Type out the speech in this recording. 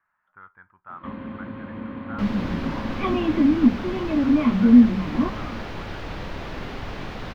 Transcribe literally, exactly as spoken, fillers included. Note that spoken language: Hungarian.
történt utána, megjelenése után. 산에서는 수백 여러분의 안전을 위하여